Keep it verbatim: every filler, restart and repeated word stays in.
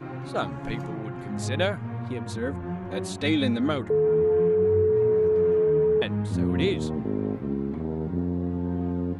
Some people would consider, he observed, that stealing the motor. And so it is.